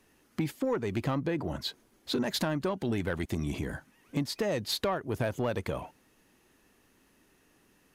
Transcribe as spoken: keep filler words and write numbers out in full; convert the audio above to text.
before they become big ones. So next time, don't believe everything you hear. Instead, start with Athletico.